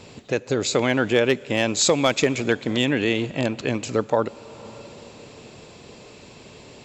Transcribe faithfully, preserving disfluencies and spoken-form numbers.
that they're so energetic and so much into their community and into their part of